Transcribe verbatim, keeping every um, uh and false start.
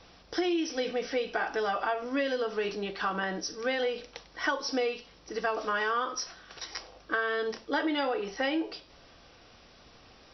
Please leave me feedback below. I really love reading your comments. It really helps me to develop my art. And let me know what you think.